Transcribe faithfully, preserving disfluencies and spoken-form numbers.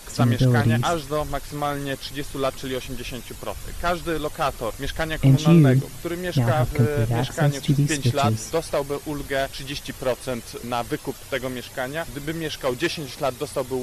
za mieszkanie aż do maksymalnie trzydziestu lat, czyli osiemdziesiąt procent. Każdy lokator mieszkania komunalnego, który mieszka w mieszkaniu przez pięć lat, dostałby ulgę trzydzieści procent na wykup tego mieszkania. Gdyby mieszkał dziesięć lat, dostałby